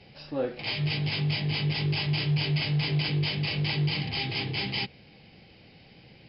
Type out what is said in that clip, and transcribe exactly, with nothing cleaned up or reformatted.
It's like